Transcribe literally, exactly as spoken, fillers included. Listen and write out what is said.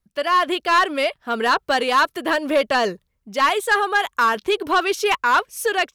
उत्तराधिकारमे हमरा पर्याप्त धन भेटल जाहिसँ हमर आर्थिक भविष्य आब सुरक्षित अछि।